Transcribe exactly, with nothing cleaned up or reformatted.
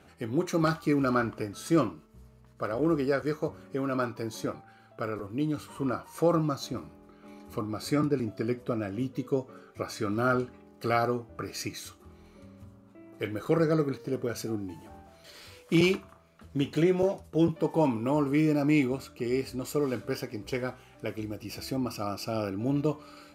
Es mucho más que una mantención. Para uno que ya es viejo es una mantención. Para los niños es una formación. Formación del intelecto analítico, racional, claro, preciso. El mejor regalo que usted le puede hacer a un niño. Y miclimo punto com, no olviden amigos, que es no solo la empresa que entrega la climatización más avanzada del mundo,